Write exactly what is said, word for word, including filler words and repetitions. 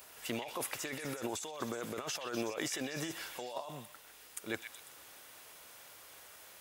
في مواقف كتير جدا وصور بنشعر انه رئيس النادي هو اب